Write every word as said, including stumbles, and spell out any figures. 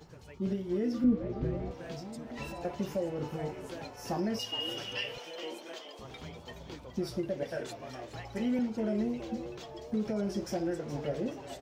ఇది age group thirty five వరకు సమ్మెస్ తీసుకుంటే బెటర్. ప్రీమియం కూడా టూ థౌజండ్ సిక్స్ హండ్రెడ్ ఉంటుంది.